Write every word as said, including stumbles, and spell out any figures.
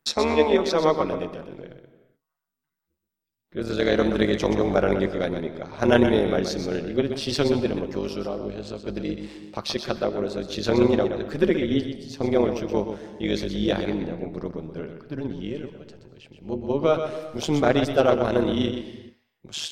성령의 역사와 관련됐다는 거예요. 그래서 제가 여러분들에게 종종 말하는 게 그거 아닙니까? 하나님의 말씀을, 이걸 지성인들은 뭐 교수라고 해서 그들이 박식하다고 해서 지성인이라고 해서 그들에게 이 성경을 주고 이것을 이해하겠느냐고 물어본들, 그들은 이해를 못하는 것입니다. 뭐, 뭐가 무슨 말이 있다라고 하는 이